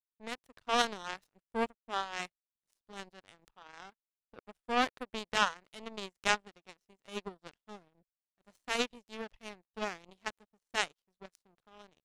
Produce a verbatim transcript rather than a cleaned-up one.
meant to colonize and fortify a splendid empire, but before it could be done, enemies gathered against his eagles at home. And to save his European throne, he had to forsake his western colonies.